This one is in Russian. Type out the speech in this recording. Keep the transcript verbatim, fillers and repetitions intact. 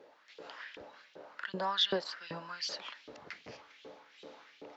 продолжай свою мысль.